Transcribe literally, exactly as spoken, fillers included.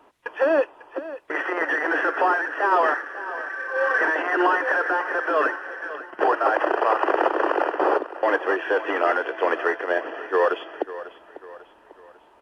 It's hit. It's hit. Received. You're going to supply the tower. Going to hand line to the back of the building. four nine, twenty-three fifteen hundred to twenty-three, command. Your orders. Your orders.